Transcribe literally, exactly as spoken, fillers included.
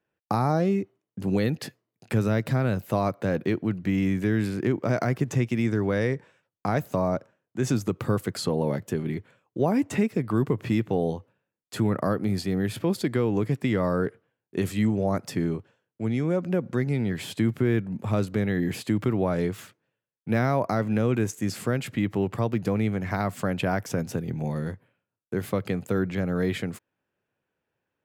I went because I kind of thought that it would be, there's, it, I, I could take it either way. I thought this is the perfect solo activity. Why take a group of people to an art museum? You're supposed to go look at the art if you want to. When you end up bringing your stupid husband or your stupid wife, now I've noticed these French people probably don't even have French accents anymore. They're fucking third generation.